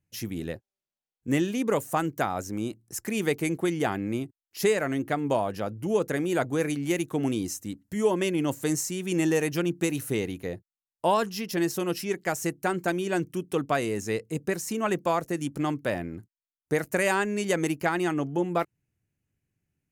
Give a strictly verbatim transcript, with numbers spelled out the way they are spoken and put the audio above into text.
civile. Nel libro Fantasmi scrive che in quegli anni c'erano in Cambogia due o tremila guerriglieri comunisti, più o meno inoffensivi nelle regioni periferiche. Oggi ce ne sono circa settantamila in tutto il paese e persino alle porte di Phnom Penh. Per tre anni gli americani hanno bombardato